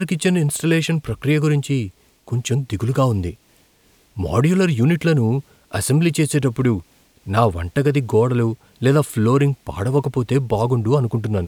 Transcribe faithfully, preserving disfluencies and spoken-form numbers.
Kitchen installation ప్రక్రియ గురించి కొంచెం దిగులుగా ఉంది. మాడ్యులర్ యూనిట్లను అసెంబ్లీ చేసేటప్పుడు నా వంటగది గోడలు లేదా ఫ్లోరింగ్ పాడవకపోతే బాగుండు అనుకుంటున్నాను.